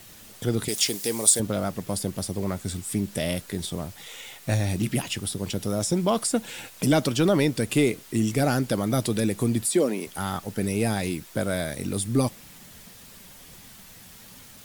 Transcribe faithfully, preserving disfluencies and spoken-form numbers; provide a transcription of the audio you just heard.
credo che Centemero sempre aveva proposta in passato una anche sul fintech, insomma eh, gli piace questo concetto della sandbox. E l'altro aggiornamento è che il garante ha mandato delle condizioni a OpenAI per eh, lo sblocco